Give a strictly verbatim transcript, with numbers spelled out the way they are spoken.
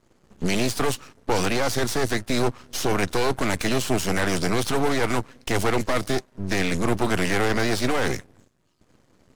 ministros, podría hacerse efectivo, sobre todo con aquellos funcionarios de nuestro gobierno que fueron parte del grupo guerrillero eme diecinueve.